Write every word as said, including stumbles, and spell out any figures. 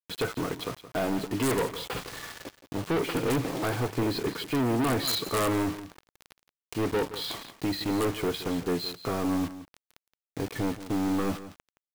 stiff motor and a gearbox. Unfortunately, I have these extremely nice um, gearbox D C motor assemblies. Um, they came from uh,